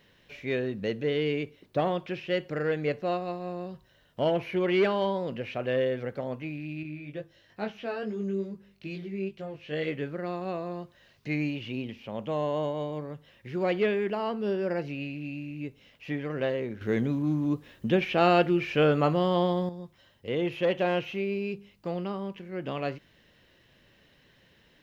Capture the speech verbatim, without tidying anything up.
Bébé tente ses premiers pas, en souriant de sa lèvre candide, à sa nounou qui lui tend ses deux bras. Puis il s'endort, joyeux l'âme ravie, sur les genoux de sa douce maman. Et c'est ainsi qu'on entre dans la vie.